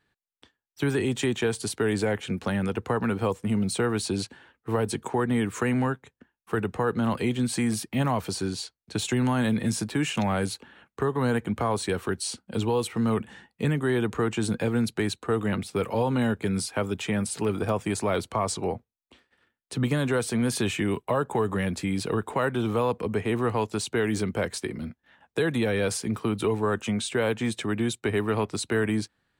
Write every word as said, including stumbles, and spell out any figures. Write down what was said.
Through the H H S Disparities Action Plan, the Department of Health and Human Services provides a coordinated framework for departmental agencies and offices to streamline and institutionalize programmatic and policy efforts, as well as promote integrated approaches and evidence-based programs so that all Americans have the chance to live the healthiest lives possible. To begin addressing this issue, our core grantees are required to develop a Behavioral Health Disparities Impact Statement. Their D I S includes overarching strategies to reduce behavioral health disparities